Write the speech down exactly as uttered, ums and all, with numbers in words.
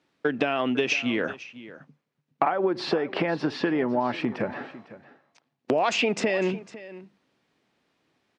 down this year? I would say Kansas City and Washington. Washington